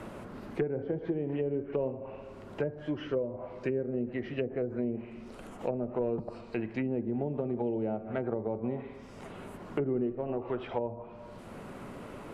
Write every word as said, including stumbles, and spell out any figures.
Kedves testvéreim, mielőtt a textusra térnénk és igyekeznénk annak az egyik lényegi mondani valóját megragadni, örülnék annak, hogyha